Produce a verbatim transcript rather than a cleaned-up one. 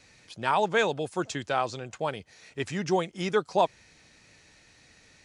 It's now available for two thousand twenty. If you join either club,